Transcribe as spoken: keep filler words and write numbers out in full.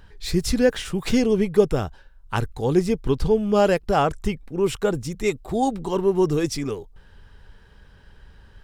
সে ছিল এক সুখের অভিজ্ঞতা আর কলেজে প্রথমবার একটা আর্থিক পুরস্কার জিতে খুব গর্ববোধ হয়েছিল।